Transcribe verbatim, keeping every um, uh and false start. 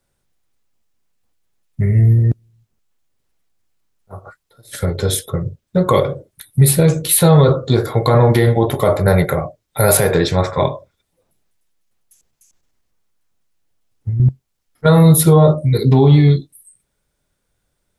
うーん。あ、確かに確かに。なんか、美咲さんは他の言語とかって何か話されたりしますか？うん。フランスはねどういう